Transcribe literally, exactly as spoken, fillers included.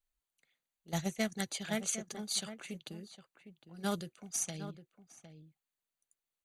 La réserve naturelle s'étend sur plus de au nord de Pont-Saïd.